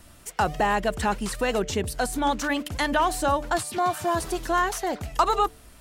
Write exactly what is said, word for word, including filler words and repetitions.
A bag of Takis Fuego chips, a small drink, and also a small Frosty Classic. Up, up, up.